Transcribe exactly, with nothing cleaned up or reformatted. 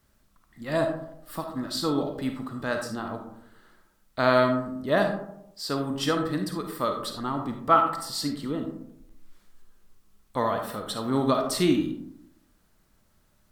Yeah, fucking, that's still a lot of people compared to now. Um, yeah, so we'll jump into it, folks, and I'll be back to sink you in. Alright, folks, have we all got a tea?